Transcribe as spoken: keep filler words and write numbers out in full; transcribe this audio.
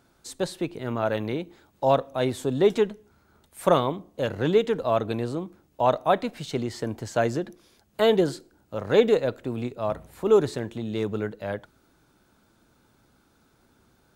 specific mRNA are isolated from a related organism or artificially synthesized and is radioactively or fluorescently labeled at